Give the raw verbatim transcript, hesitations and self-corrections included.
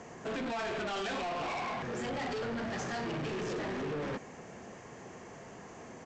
ప్రతిభా విత్తనాలనే వాడతాం. నిజంగా దేవుడు మన కష్టాలు